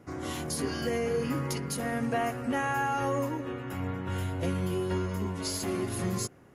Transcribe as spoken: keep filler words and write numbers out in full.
Too late to turn back now, and you'll be safe and